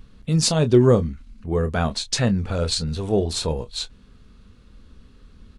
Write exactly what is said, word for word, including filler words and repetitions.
Inside the room were about ten persons of all sorts.